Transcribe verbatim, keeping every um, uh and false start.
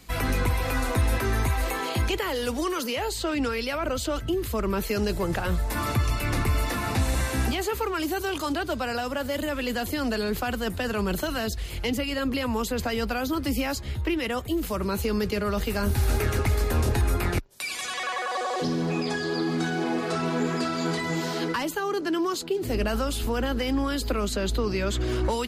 ¿Qué tal? Buenos días, soy Noelia Barroso, Información de Cuenca. Ya se ha formalizado el contrato para la obra de rehabilitación del Alfar de Pedro Mercedes. Enseguida ampliamos esta y otras noticias. Primero, información meteorológica. A esta hora tenemos quince grados fuera de nuestros estudios. Hoy